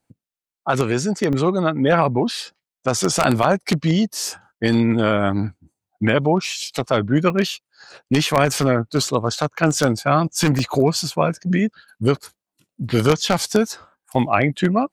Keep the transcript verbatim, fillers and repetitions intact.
Also wir sind hier im sogenannten Meererbusch. Das ist ein Waldgebiet in ähm, Meerbusch, Stadtteil Büderich, nicht weit von der Düsseldorfer Stadtgrenze entfernt. Ziemlich großes Waldgebiet, wird bewirtschaftet vom Eigentümer.